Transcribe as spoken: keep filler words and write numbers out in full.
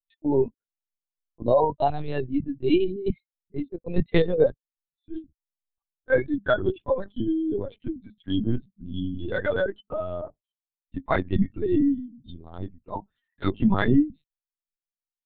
Tipo, o LoL tá na minha vida desde, desde que eu comecei a jogar. Sim. É, sim, cara, eu vou te falar que eu acho que os streamers e a galera que tá, que faz gameplay em live e tal, é o que mais